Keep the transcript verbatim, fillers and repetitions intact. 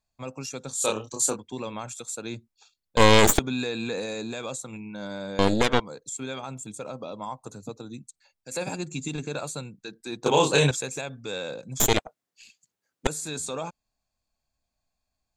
عمال كل شويه تخسر تخسر بطوله ما عادش تخسر ايه. آه، اسلوب الل- الل- اللعب اصلا من آه، اللعبه اسلوب اللعب عندي في الفرقه بقى معقد الفتره دي. هتلاقي في حاجات كتير كده اصلا ت- ت- تبوظ اي نفسيه لاعب آه، نفسه يلعب. بس الصراحه